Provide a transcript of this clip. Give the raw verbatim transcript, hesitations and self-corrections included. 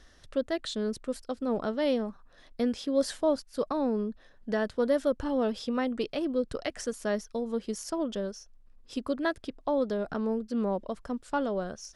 protections proved of no avail, and he was forced to own that whatever power he might be able to exercise over his soldiers, he could not keep order among the mob of camp followers.